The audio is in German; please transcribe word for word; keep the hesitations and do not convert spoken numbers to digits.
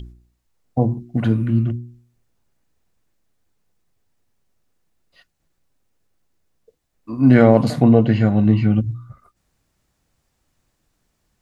Oh, gute Miene. Ja, das wundert dich aber nicht, oder?